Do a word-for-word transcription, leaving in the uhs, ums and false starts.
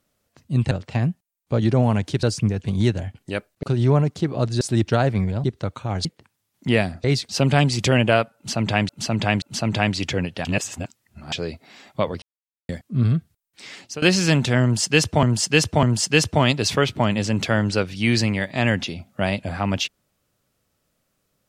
Intel ten. But you don't want to keep adjusting that thing either. Yep. Because you want to keep adjusting the driving wheel, keep the car. Yeah. Sometimes you turn it up. Sometimes, sometimes, sometimes you turn it down. That's actually what we're here. Mm-hmm. So this is in terms, this point, this point, this point, this first point is in terms of using your energy, right? Of how much.